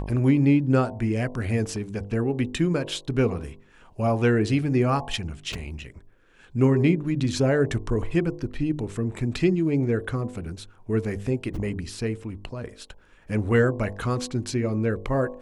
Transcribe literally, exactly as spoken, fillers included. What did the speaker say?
and we need not be apprehensive that there will be too much stability, while there is even the option of changing. Nor need we desire to prohibit the people from continuing their confidence where they think it may be safely placed, and where, by constancy on their part,